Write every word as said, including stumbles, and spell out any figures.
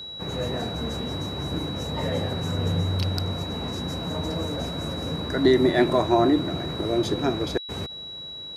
ก็ดีมีแอลกอฮอล์นิดหน่อยประมาณสิบห้าเปอร์เซ็นต์